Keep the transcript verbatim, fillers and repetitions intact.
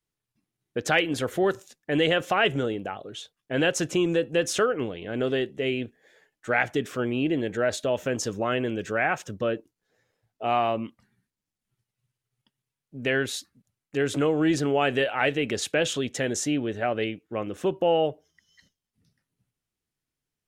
The Titans are fourth, and they have five million dollars. And that's a team that that certainly, I know that they drafted for need and addressed offensive line in the draft, but um, there's there's no reason why that I think, especially Tennessee with how they run the football,